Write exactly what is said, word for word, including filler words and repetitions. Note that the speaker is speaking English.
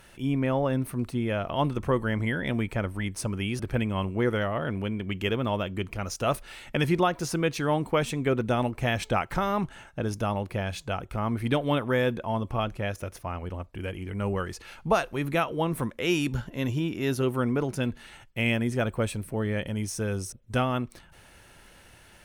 email in from the, uh, onto the program here, and we kind of read some of these depending on where they are and when we get them and all that good kind of stuff. And if you'd like to submit your own question, go to donald cash dot com. That is donald cash dot com. If you don't want it read on the podcast, that's fine. We don't have to do that either. No worries. But we've got one from Abe, and he is over in Middleton, and he's got a question for you, and he says, Don,